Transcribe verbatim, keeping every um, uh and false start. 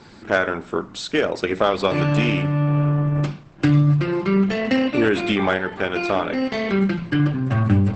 pattern for scales. Like if I was on the D, here's D minor pentatonic.